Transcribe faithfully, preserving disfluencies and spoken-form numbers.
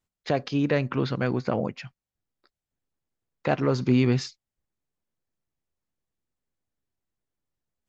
Shakira incluso me gusta mucho. Carlos Vives.